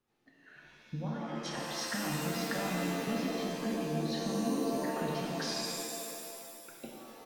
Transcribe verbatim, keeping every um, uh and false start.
Why the Chap Sky has garnered positive reviews from music critics.